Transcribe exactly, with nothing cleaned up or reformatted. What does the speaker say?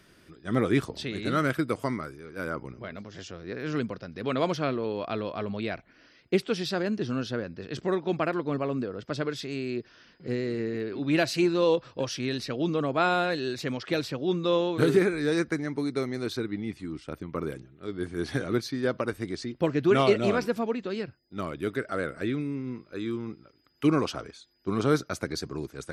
Ya me lo dijo. Sí. Me dice, no, me ha escrito Juanma. Digo, ya, ya, bueno. Bueno, pues eso, eso es lo importante. Bueno, vamos a lo, a lo, a lo mollar. ¿Esto se sabe antes o no se sabe antes? Es por compararlo con el Balón de Oro. Es para saber si eh, hubiera sido o si el segundo no va, el, se mosquea el segundo. Yo ayer, yo ayer tenía un poquito de miedo de ser Vinicius hace un par de años, ¿no? Dices, a ver si ya parece que sí. Porque tú no, er, no, ibas de favorito ayer. No, yo... A ver, hay un, hay un... Tú no lo sabes. Tú no lo sabes hasta que se produce, hasta